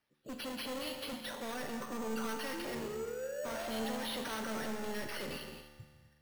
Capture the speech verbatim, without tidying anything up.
He continued to tour, including concerts in Los Angeles, Chicago, and New York City.